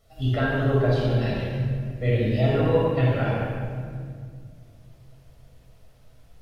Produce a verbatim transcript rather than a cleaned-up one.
y cantos vocacionales, pero el diálogo es raro.